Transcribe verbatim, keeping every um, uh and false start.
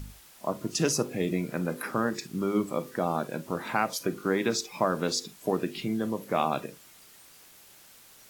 are participating in the current move of God and perhaps the greatest harvest for the kingdom of God